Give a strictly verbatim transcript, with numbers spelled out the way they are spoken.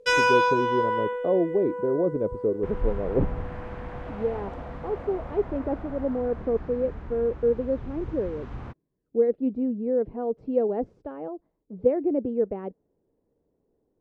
to go crazy, and I'm like, oh, wait, there was an episode with a full model. Yeah. Also, I think that's a little more appropriate for earlier time periods, where if you do Year of Hell T O S style, they're going to be your bad